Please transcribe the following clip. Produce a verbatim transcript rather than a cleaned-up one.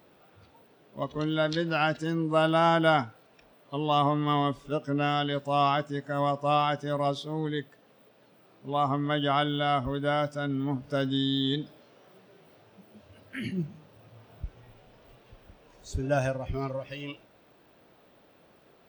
وكل بدعة ضلالة. اللهم وفقنا لطاعتك وطاعة رسولك، اللهم اجعلنا هداة مهتدين. بسم الله الرحمن الرحيم.